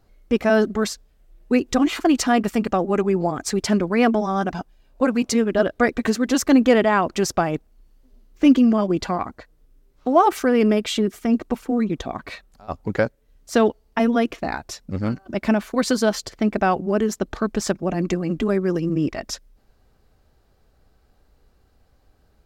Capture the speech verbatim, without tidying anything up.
because we're, we don't have any time to think about what do we want. So we tend to ramble on about what do we do, right? Because we're just going to get it out just by thinking while we talk. Bluff really makes you think before you talk. Oh, okay. So I like that. Mm-hmm. It kind of forces us to think about what is the purpose of what I'm doing? Do I really need it?